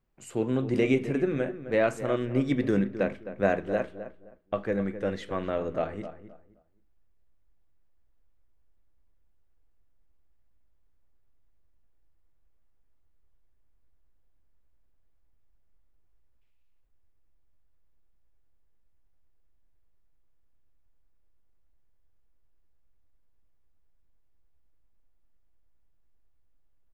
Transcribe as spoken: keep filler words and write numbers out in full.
Sorunu dile getirdin mi? Veya sana ne gibi dönütler verdiler? Akademik danışmanlar da dahil.